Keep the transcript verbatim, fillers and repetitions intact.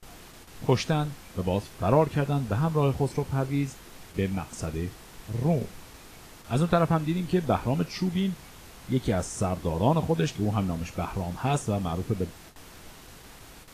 کشتند و باز فرار کردند به همراه خسرو پرویز به مقصد روم. از اون طرف هم دیدیم که بهرام چوبین یکی از سرداران خودش که او هم نامش بهرام هست و معروف به